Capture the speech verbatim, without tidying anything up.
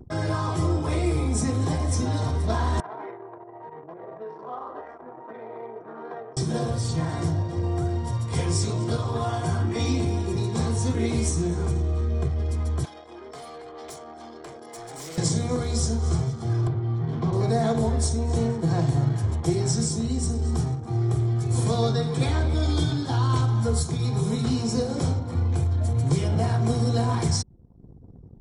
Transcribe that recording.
There's a reason, oh, that won't seem right. There's a season for the candle light must be the reason. When that moonlight